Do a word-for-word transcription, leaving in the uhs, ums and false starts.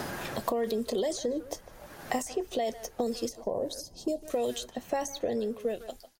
According to legend, as he fled on his horse, he approached a fast-running river.